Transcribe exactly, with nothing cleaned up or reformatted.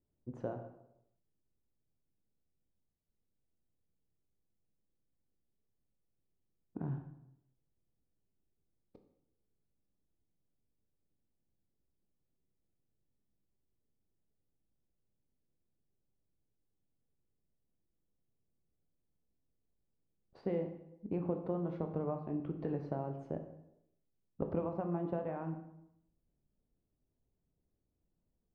Cioè, eh, sì, io col tonno ci ho provato in tutte le salse. L'ho provato a mangiare anche.